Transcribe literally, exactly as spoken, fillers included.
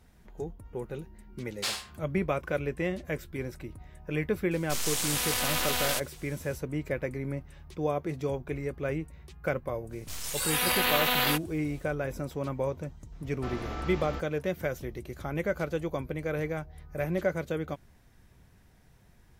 आपको टोटल मिलेगा। अभी बात कर लेते हैं एक्सपीरियंस की। रिलेटिव फील्ड में आपको तीन से पाँच साल का एक्सपीरियंस है सभी कैटेगरी में, तो आप इस जॉब के लिए अप्लाई कर पाओगे। ऑपरेटर के पास यूएई का लाइसेंस होना बहुत जरूरी है। अभी बात कर लेते हैं फैसिलिटी की। खाने का खर्चा जो कंपनी का रहेगा, रहने का खर्चा भी